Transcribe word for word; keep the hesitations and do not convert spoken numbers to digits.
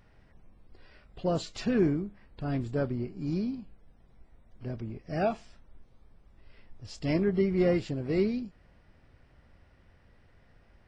plus two times W E, W F, the standard deviation of E,